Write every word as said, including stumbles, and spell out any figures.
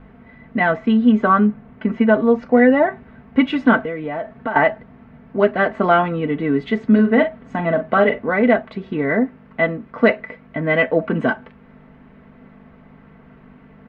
Now see, he's on, can see that little square there? Picture's not there yet, but what that's allowing you to do is just move it. So I'm going to butt it right up to here and click, and then it opens up.